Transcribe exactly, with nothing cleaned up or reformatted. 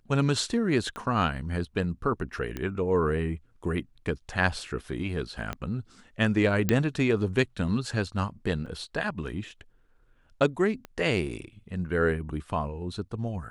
When a mysterious crime has been perpetrated or a great catastrophe has happened, and the identity of the victims has not been established, a great day invariably follows at the morgue.